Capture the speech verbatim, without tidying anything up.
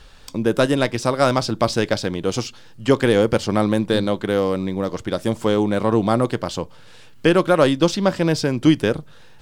un detalle en la que salga además el pase de Casemiro. Eso es, yo creo, ¿eh? personalmente no creo en ninguna conspiración, fue un error humano que pasó. Pero claro, hay dos imágenes en Twitter